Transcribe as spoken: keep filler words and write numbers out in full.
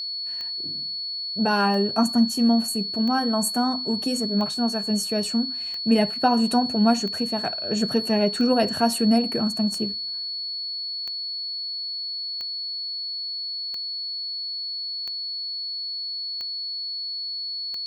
Bah, instinctivement, c'est pour moi l'instinct, ok, ça peut marcher dans certaines situations, mais la plupart du temps, pour moi, je préfère, je préférais toujours être rationnelle que instinctive.